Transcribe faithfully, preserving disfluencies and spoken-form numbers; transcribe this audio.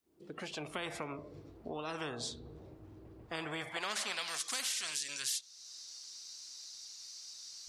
the Christian faith from all others. And we've been asking a number of questions in this